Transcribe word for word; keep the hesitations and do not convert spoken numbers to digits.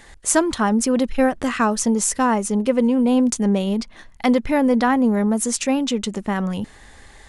Sometimes he would appear at the house in disguise and give a new name to the maid, and appear in the dining room as a stranger to the family.